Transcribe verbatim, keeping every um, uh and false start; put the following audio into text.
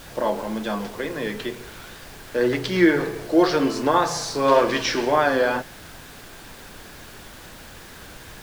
прав громадян України, які, які кожен з нас відчуває